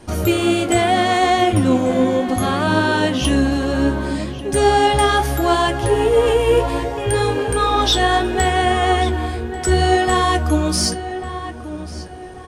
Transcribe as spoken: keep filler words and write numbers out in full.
Fidèle ombrage de la foi qui ne ment jamais, de la consolation.